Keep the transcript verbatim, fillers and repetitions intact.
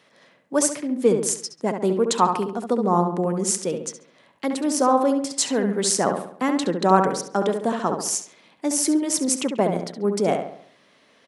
was convinced that they were talking of the Longbourn estate, and resolving to turn herself and her daughters out of the house as soon as Mister Bennet were dead.